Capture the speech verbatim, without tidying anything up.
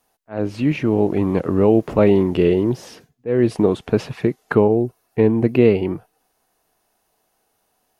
As usual in role-playing games, there is no specific goal in the game.